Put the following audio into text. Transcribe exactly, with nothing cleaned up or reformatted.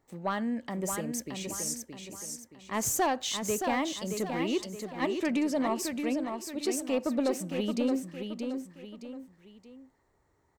one and the same species. As such, they can interbreed and produce an offspring which is capable of breeding, breeding, breeding, breeding.